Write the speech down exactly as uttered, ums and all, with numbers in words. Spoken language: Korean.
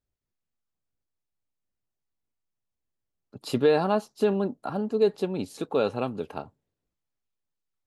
집에 하나씩쯤은, 한두 개쯤은 있을 거야, 사람들 다.